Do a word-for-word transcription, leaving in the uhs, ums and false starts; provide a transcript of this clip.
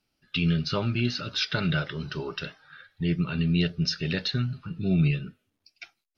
dienen Zombies als Standard-Untote, neben animierten Skeletten und Mumien.